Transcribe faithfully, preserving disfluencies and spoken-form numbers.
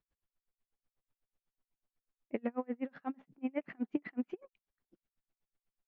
اللي هو زيرو خمس اتنينات خمسين خمسين.